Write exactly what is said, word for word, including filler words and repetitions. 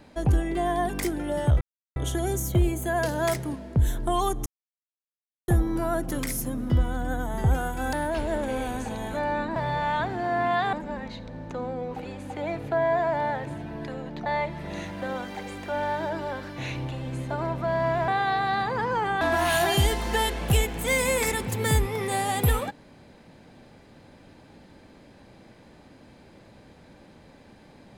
De la douleur, je suis à bout. Ôte-moi de ce mal. Ton vie s'efface, toute notre histoire qui s'en va. بحبك كتير اتمنى له.